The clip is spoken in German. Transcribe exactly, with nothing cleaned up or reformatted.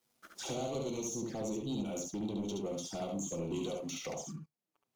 Färber benutzen Casein als Bindemittel beim Färben von Leder und Stoffen.